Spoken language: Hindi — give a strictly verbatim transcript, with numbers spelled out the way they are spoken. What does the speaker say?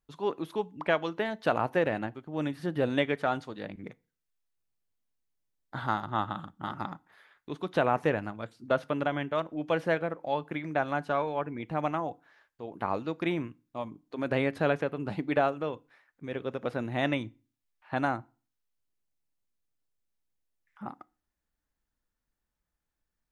उसको उसको क्या बोलते हैं, चलाते रहना, क्योंकि वो नीचे से जलने के चांस हो जाएंगे। हाँ हाँ हाँ हाँ हाँ। तो उसको चलाते रहना बस दस पंद्रह मिनट, और ऊपर से अगर और क्रीम डालना चाहो और मीठा बनाओ तो डाल दो क्रीम। और तुम्हें दही अच्छा लगता है तुम दही भी डाल दो, मेरे को तो पसंद है नहीं, है ना। हाँ